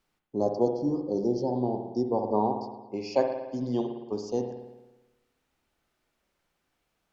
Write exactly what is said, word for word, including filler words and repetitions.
La toiture est légèrement débordante et chaque pignon possède